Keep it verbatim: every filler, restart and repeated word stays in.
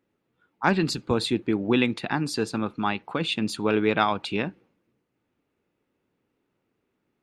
I don't suppose you'd be willing to answer some of my questions while we're out here?